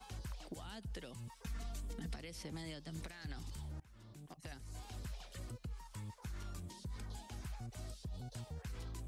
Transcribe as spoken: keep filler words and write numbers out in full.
cuatro, me parece medio temprano. O sea...